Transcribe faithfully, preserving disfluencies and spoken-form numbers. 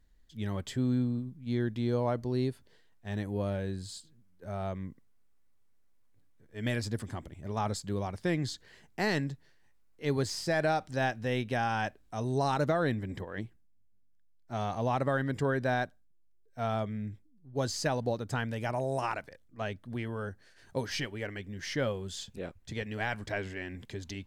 you know, a two-year deal, I believe, and it was, um, it made us a different company. It allowed us to do a lot of things, and it was set up that they got a lot of our inventory, uh, a lot of our inventory that um, was sellable at the time. They got a lot of it. Like we were, oh shit, we got to make new shows yeah. to get new advertisers in because D